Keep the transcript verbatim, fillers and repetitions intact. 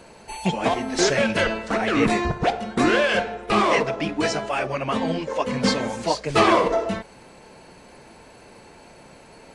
So I did the same. I did it. And the beat whizzify one of my own fucking songs. Fucking dope.